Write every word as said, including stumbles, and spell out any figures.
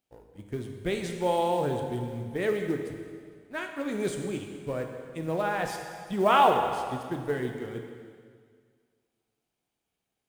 because baseball has been very good to me. Not really this week, but in the last few hours, it's been very good.